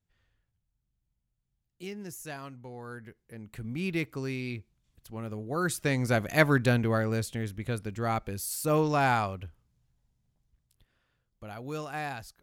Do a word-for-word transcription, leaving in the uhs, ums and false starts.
in the soundboard and comedically, it's one of the worst things I've ever done to our listeners because the drop is so loud. But I will ask,